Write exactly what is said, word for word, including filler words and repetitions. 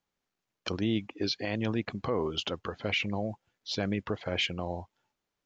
The league is annually composed of professional, semi-professional,